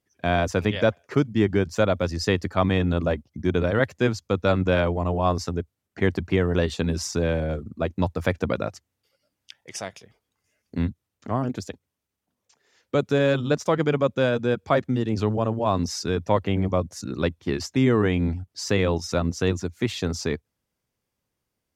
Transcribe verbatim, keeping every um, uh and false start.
Uh, so I think yeah. that could be a good setup, as you say, to come in and like do the directives, but then the one-on-ones and the peer-to-peer relation is uh, like not affected by that. Exactly. Mm. Oh, interesting. But uh, let's talk a bit about the the pipe meetings or one-on-ones, uh, talking about like uh, steering sales and sales efficiency.